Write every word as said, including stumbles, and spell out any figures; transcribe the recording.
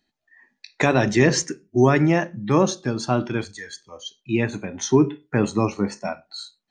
Cada gest guanya dos dels altres gestos i és vençut pels dos restants.